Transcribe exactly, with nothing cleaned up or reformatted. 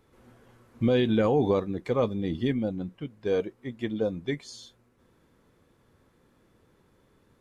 Ma yella ugar n kraḍ n yigiman n tuddar i yellan deg-s.